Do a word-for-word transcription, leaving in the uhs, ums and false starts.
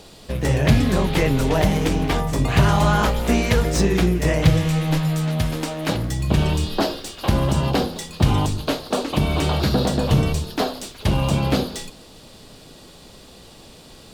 There ain't no getting away from how I feel today.